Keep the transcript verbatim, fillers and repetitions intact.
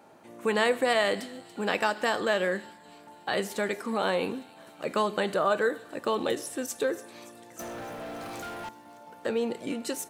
When I read, when I got that letter, I started crying. I called my daughter, I called my sister. I mean, you just,